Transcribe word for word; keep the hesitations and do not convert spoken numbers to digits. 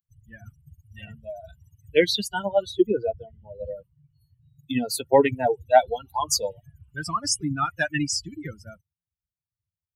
Yeah. yeah. And uh, there's just not a lot of studios out there anymore that are, you know, supporting that that one console. There's honestly not that many studios out there.